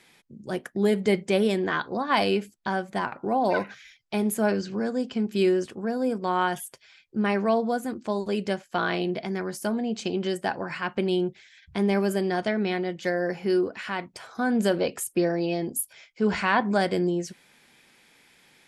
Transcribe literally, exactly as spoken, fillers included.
like lived a day in that life of that role. And so I was really confused, really lost. My role wasn't fully defined, and there were so many changes that were happening. And there was another manager who had tons of experience, who had led in these